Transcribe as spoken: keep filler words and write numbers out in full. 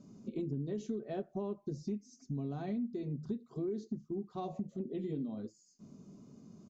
International Airport besitzt Moline den drittgrößten Flughafen von Illinois.